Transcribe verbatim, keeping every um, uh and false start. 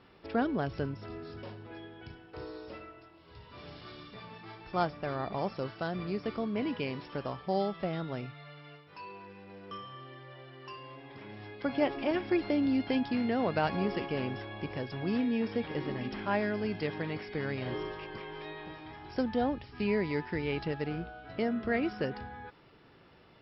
drum lessons. Plus, there are also fun musical mini-games for the whole family. Forget everything you think you know about music games, because Wii Music is an entirely different experience. So don't fear your creativity, embrace it.